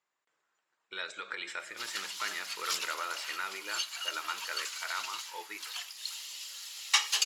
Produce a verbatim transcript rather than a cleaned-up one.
Las localizaciones en España fueron grabadas en Ávila, Salamanca de Jarama o Vigo.